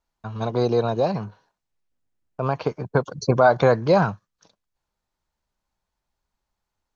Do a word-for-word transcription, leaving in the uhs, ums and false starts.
मैंने कहा ये लेना जाए। तो मैं खि- छिप- छिपा के रख गया।